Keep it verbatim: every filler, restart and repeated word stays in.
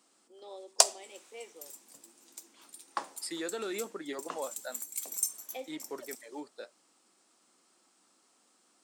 no coma en exceso. Sí, yo te lo digo porque yo como bastante. Es y porque me gusta.